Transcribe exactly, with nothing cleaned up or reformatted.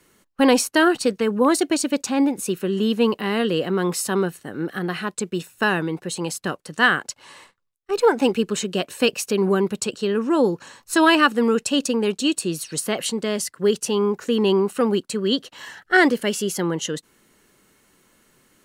When I started, there was a bit of a tendency for leaving early among some of them, and I had to be firm in putting a stop to that. I don't think people should get fixed in one particular role, so I have them rotating their duties, reception desk, waiting, cleaning, from week to week, and if I see someone shows